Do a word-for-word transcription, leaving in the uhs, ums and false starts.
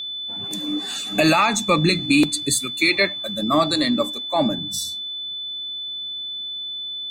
A large public beach is located at the northern end of the commons.